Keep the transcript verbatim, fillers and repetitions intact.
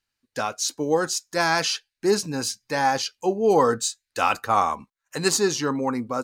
dot sports dash business dash awards dot com. And this is your Morning Buzz.